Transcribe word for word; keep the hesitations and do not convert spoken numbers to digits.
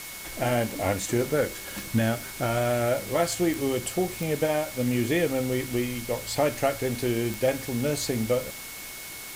And I'm Stuart Burks. Now, uh, last week we were talking about the museum and we, we got sidetracked into dental nursing, but